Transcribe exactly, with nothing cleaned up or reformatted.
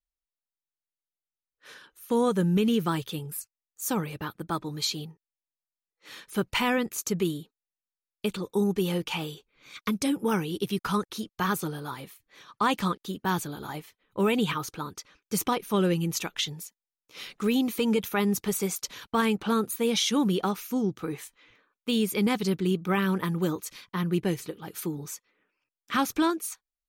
For the mini Vikings, sorry about the bubble machine. For parents-to-be, it'll all be okay. And don't worry if you can't keep Basil alive. I can't keep Basil alive, or any houseplant, despite following instructions. Green-fingered friends persist, buying plants they assure me are foolproof. These inevitably brown and wilt, and we both look like fools. Houseplants?